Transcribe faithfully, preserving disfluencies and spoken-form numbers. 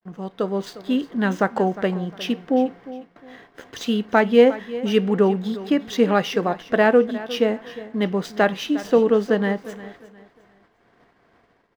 v hotovosti na zakoupení čipu, v případě, že budou dítě přihlašovat prarodiče nebo starší sourozenec,